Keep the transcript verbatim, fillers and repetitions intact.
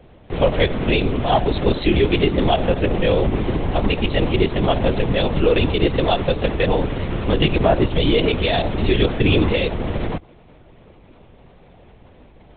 Perfect frame आप उसको सीढ़ियों के लिए इस्तेमाल कर सकते हो, अपने किचन के लिए इस्तेमाल कर सकते हो, फ्लोरिंग के लिए इस्तेमाल कर सकते हो। मजे की बात इसमें यह है कि जो जो फ्रेम है